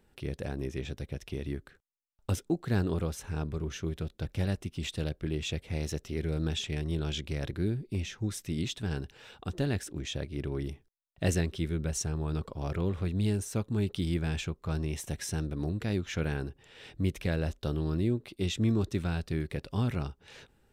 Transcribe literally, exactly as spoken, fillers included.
kért elnézéseteket kérjük. Az ukrán-orosz háború sújtotta keleti kistelepülések helyzetéről mesél Nyilas Gergő és Huszti István, a Telex újságírói. Ezen kívül beszámolnak arról, hogy milyen szakmai kihívásokkal néztek szembe munkájuk során, mit kellett tanulniuk, és mi motivált őket arra,